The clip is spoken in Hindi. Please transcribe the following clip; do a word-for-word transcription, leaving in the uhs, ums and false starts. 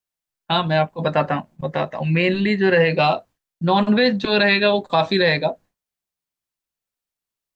हाँ मैं आपको बताता हूँ बताता हूँ मेनली जो रहेगा, नॉनवेज जो रहेगा वो काफी रहेगा।